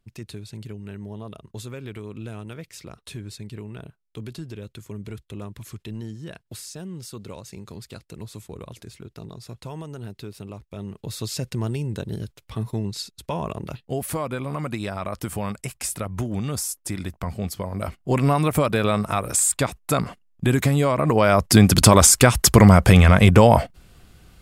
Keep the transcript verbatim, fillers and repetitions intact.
till tusen kronor i månaden och så väljer du att löneväxla tusen kronor, då betyder det att du får en bruttolön på fyrtionio och sen så dras inkomstskatten och så får du allt i slutändan. Så tar man den här tusenlappen och så sätter man in den i ett pensionssparande. Och fördelarna med det är att du får en extra bonus till ditt pensionssparande. Och den andra fördelen är skatten. Det du kan göra då är att du inte betalar skatt på de här pengarna idag.